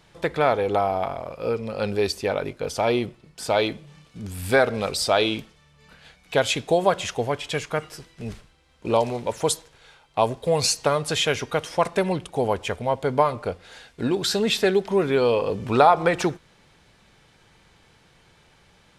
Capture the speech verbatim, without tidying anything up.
Foarte clare la, în, în vestiar, adică să ai, să ai Werner, să ai chiar și Kovacic. Kovacic a jucat, la un, a fost, a avut constanță și a jucat foarte mult Kovacic, acum pe bancă. Sunt niște lucruri la meciul